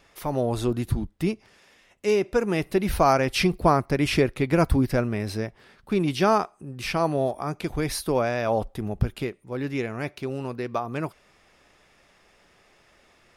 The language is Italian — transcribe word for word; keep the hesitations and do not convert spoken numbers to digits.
famoso di tutti, e permette di fare cinquanta ricerche gratuite al mese. Quindi già, diciamo, anche questo è ottimo, perché voglio dire, non è che uno debba, a meno